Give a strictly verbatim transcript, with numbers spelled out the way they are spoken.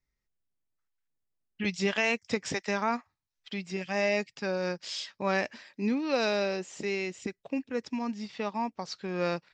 Plus direct, et cetera. Plus direct. Euh, ouais. Nous, euh, c'est c'est complètement différent parce que euh,